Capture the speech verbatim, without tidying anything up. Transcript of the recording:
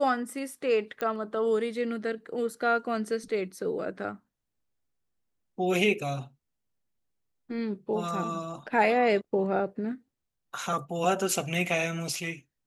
कौन सी स्टेट का, मतलब ओरिजिन उधर उसका कौन से स्टेट से हुआ था? पोहे का। हम्म पोहा। आ, खाया है पोहा आपने? हाँ, पोहा तो सबने ही खाया है मोस्टली।